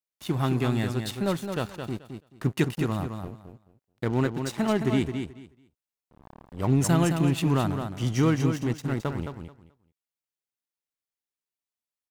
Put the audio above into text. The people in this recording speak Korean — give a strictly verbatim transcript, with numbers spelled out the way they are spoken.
티 환경에서 채널 숫자가 급격히 늘어났고 대부분의 그 채널들이 영상을 중심으로 하는 비주얼 중심의 채널이다 보니까